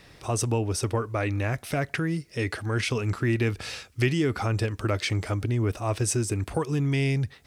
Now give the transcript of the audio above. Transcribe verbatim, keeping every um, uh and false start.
Possible with support by Knack Factory, a commercial and creative video content production company with offices in Portland, Maine,